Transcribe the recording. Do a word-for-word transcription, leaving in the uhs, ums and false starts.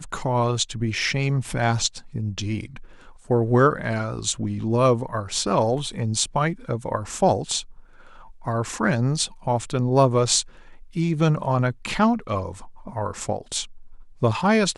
cause to be shamefast indeed. For whereas we love ourselves in spite of our faults, our friends often love us even on account of our faults. The highest